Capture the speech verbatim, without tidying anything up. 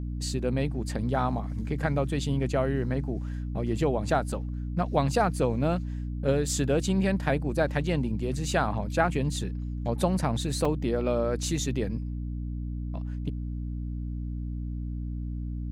使得美股承压嘛，你可以看到最新一个交易日美股、哦、也就往下走。那往下走呢，呃，使得今天台股在台积电领跌之下，哦、加权指、哦、中场是收跌了七十点。